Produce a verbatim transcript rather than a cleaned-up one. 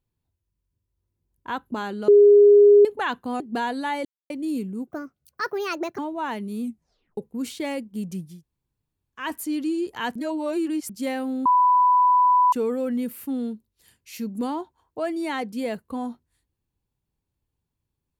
Apàlọ́. Nígbà kan gba láéláé ní ìlú kan, ọkùnrin àgbẹ̀ kan wà ní òkúṣẹ́ gidigidi. A ti rí àtowó rí jẹun ṣòro ni fún un, ṣùgbọ́n ó ní adìẹ kan